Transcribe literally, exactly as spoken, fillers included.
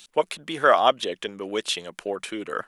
What could be her object in bewitching a poor tutor?